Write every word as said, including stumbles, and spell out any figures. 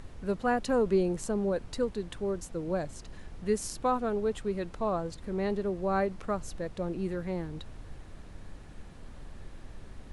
The plateau being somewhat tilted towards the west, this spot on which we had paused commanded a wide prospect on either hand.